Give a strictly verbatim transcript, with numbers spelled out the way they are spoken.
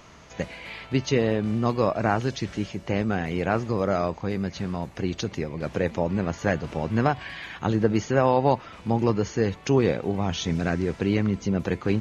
Biće mnogo različitih tema i razgovora o kojima ćemo pričati ovoga prepodneva sve do podneva, ali da bi sve ovo moglo da se čuje u vašim radioprijemnicima preko